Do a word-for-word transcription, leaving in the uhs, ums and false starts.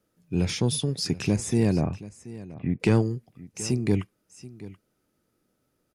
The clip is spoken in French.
La chanson s'est classée à la du Gaon Singles Chart.